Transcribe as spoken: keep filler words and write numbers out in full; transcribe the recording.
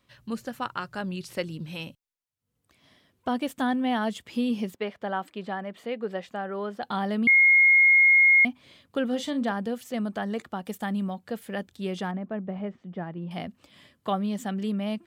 मुस्तफ़ा आका मीर सलीम हैं। पाकिस्तान में आज भी हिज़्ब इख्तिलाफ की जानिब से गुज़श्ता रोज़ आलमी कुलभूषण जाधव से मुतल्लिक़ पाकिस्तानी मौक़िफ़ रद्द किए जाने पर बहस जारी है। कौमी असम्बली में